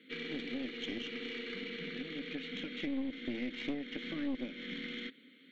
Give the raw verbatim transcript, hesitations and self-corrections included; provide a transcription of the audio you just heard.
Oh, just touching off the edge here to find the